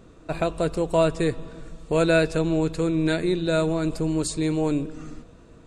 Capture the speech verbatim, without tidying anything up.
حق تقاته ولا تموتن إلا وأنتم مسلمون.